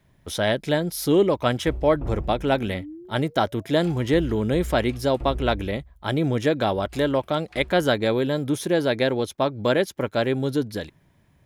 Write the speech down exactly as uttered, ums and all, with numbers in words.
वेवसायांतल्यान स लोकांचें पोट भरपाक लागलें आनी तातूंतल्यान म्हजें लोनय फारीक जावपाक लागलें आनी म्हज्या गांवांतल्या लोकांक एका जाग्यावयल्यान दुसऱ्या जाग्यार वचपाक बरेच प्रकारे मजत जाली.